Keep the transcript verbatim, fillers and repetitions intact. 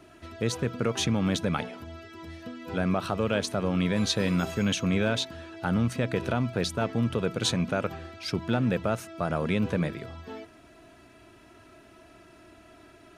este próximo mes de mayo. La embajadora estadounidense en Naciones Unidas anuncia que Trump está a punto de presentar su plan de paz para Oriente Medio.